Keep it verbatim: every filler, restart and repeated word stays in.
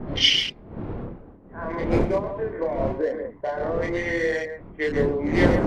تمرینات لازم برای جلوگیری